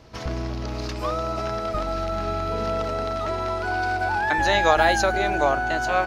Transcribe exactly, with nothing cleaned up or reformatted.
हामी चाहिँ घर आइसक्यौं, घर त्यहाँ छ।